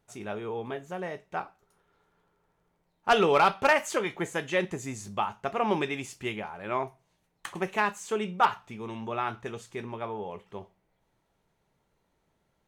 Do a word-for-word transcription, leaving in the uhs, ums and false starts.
Sì, l'avevo mezza letta. Allora, apprezzo che questa gente si sbatta, però mo me devi spiegare, no? Come cazzo li batti con un volante e lo schermo capovolto?